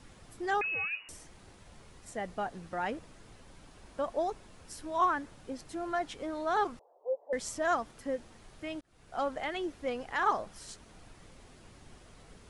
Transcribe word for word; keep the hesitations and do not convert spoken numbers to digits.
It's no use, said Button Bright. The old swan is too much in love with herself to think of anything else.